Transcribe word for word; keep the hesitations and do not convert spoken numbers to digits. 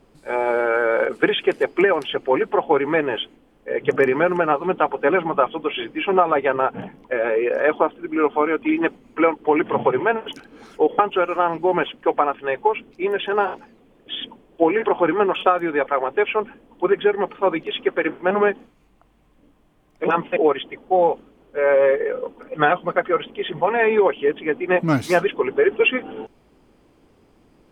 ε, βρίσκεται πλέον σε πολύ προχωρημένες ε, και περιμένουμε να δούμε τα αποτελέσματα αυτών των συζητήσεων, αλλά για να ε, έχω αυτή την πληροφορία ότι είναι πλέον πολύ προχωρημένες. Ο Χουάντσο Ερνάν Γκόμες και ο Παναθηναϊκός είναι σε ένα πολύ προχωρημένο στάδιο διαπραγματεύσεων που δεν ξέρουμε πού θα οδηγήσει και περιμένουμε ένα οριστικό, ε, να έχουμε κάποια οριστική συμφωνία ή όχι, έτσι, γιατί είναι Μάλιστα. μια δύσκολη περίπτωση.